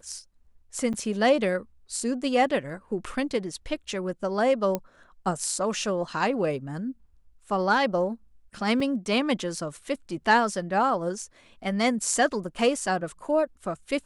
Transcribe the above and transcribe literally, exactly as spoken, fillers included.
since he later sued the editor who printed his picture with the label "A Social Highwayman" for libel, claiming damages of fifty thousand dollars, and then settled the case out of court for fifty